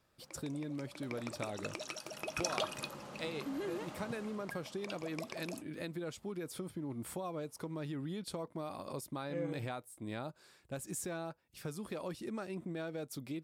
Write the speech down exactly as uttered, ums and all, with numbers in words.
ich trainieren möchte über die Tage. Boah, ey, ich kann ja niemand verstehen, aber eben ent- entweder spult jetzt fünf Minuten vor, aber jetzt kommt mal hier Real Talk mal aus meinem äh. Herzen, ja. Das ist ja, ich versuche ja euch immer irgendeinen Mehrwert zu, ge-